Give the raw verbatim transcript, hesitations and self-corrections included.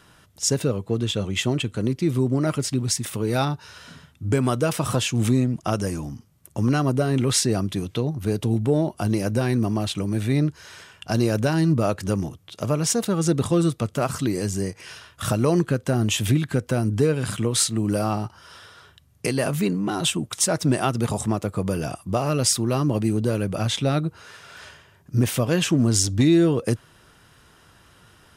ספר הקודש הראשון שקניתי, והוא מונח אצלי בספרייה במדף החשובים עד היום. אמנם עדיין לא סיימתי אותו, ואת רובו אני עדיין ממש לא מבין, אני עדיין בהקדמות. אבל הספר הזה בכל זאת פתח לי איזה חלון קטן, שביל קטן, דרך לא סלולה, להבין משהו קצת מעט בחוכמת הקבלה. בעל הסולם, רבי יהודה לייב אשלג, מפרש ומסביר את